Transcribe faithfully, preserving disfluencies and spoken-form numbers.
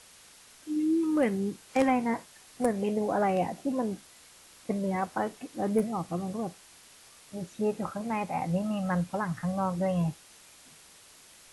เหมือนอะไรนะเหมือนเมนูอะไรอะที่มันเป็นเนื้อปะแล้วดึงออกแล้วมันก็แบบมีชีสอยู่ข้างในแต่อันนี้มีมันฝรั่งข้างนอกด้วยไง